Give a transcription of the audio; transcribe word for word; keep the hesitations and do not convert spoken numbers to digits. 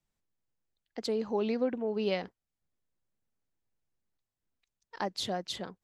अच्छा, ये Hollywood movie है। अच्छा अच्छा।